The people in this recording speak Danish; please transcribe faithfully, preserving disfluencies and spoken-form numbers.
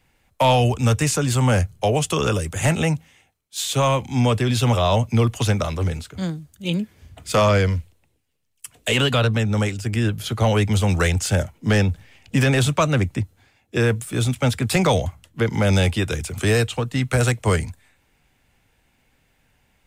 Og når det så ligesom er overstået eller i behandling, så må det jo ligesom rage nul procent andre mennesker. Mm, enig. Så øhm, jeg ved godt, at med normalt, så, giver, så kommer vi ikke med sådan nogle rants her. Men i den, jeg synes bare, den er vigtig. Jeg, jeg synes, man skal tænke over, hvem man uh, giver data. For jeg tror, de passer ikke på en.